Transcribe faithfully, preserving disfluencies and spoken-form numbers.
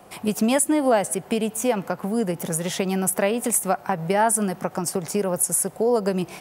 Ведь местные власти перед тем, как выдать разрешение на строительство, обязаны проконсультироваться с экологами